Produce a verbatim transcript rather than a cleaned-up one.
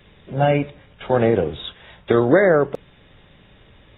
night tornadoes. They're rare, but